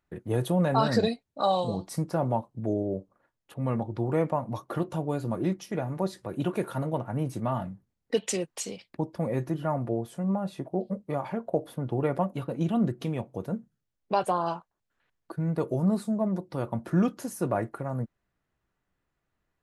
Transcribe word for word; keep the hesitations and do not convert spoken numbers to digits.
아, 예전에는 그래? 어, 어, 진짜 막 뭐, 정말 막 노래방, 막 그렇다고 해서 막 일주일에 한 번씩 막 이렇게 가는 건 아니지만, 그치, 그치. 보통 애들이랑 뭐 술 마시고, 어? 야, 할 거 없으면 노래방? 약간 이런 느낌이었거든? 맞아. 근데 어느 순간부터 약간 블루투스 마이크라는